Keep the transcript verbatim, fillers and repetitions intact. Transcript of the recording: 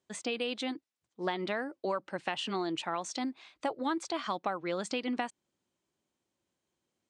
estate agent, lender, or professional in Charleston that wants to help our real estate investors